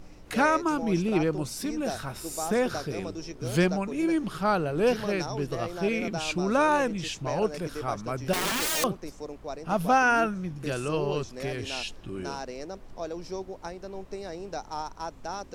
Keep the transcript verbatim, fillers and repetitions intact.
כמה מילים הם עושים לך שכל ומונעים ממך ללכת בדרכים שאולי נשמעות לך מדעיות, אבל מתגלות כשטויות.